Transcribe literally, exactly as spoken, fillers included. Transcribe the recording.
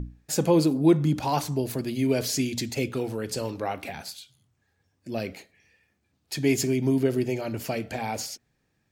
I suppose it would be possible for the U F C to take over its own broadcast. Like, to basically move everything onto Fight Pass.